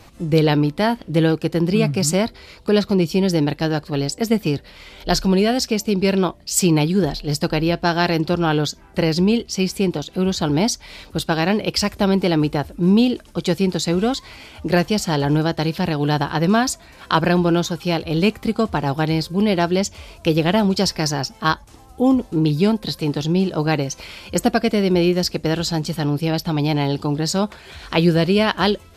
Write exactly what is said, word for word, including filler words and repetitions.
de la mitad de lo que tendría uh-huh. que ser con las condiciones de mercado actuales. Es decir, las comunidades que este invierno sin ayudas les tocaría pagar en torno a los tres mil seiscientos euros al mes, pues pagarán exactamente la mitad, mil ochocientos euros, gracias a la nueva tarifa regulada. Además, habrá un bono social eléctrico para hogares vulnerables que llegará a muchas casas, a un millón trescientos mil hogares. Este paquete de medidas que Pedro Sánchez anunciaba esta mañana en el Congreso ayudaría al